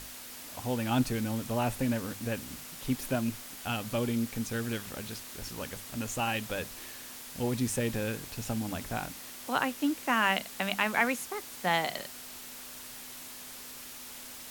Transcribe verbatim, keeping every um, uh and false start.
holding on to, and the, the last thing that that keeps them uh, voting conservative. I just this is like a, an aside, but what would you say to, to someone like that? Well, I think that I mean I, I respect that